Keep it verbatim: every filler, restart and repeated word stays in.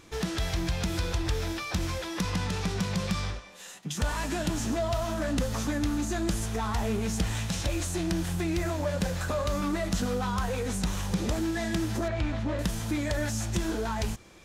Dragons roar in the crimson skies, chasing fear where the courage lies. Women brave with fierce delight.